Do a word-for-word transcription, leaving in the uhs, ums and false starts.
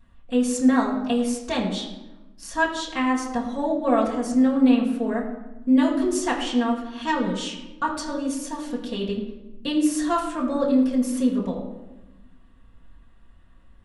A smell, a stench, such as the whole world has no name for, no conception of, hellish, utterly suffocating, insufferable, inconceivable.